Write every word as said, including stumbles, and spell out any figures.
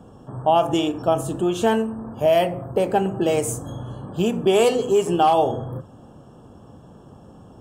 of the Constitution had taken place. His bail is now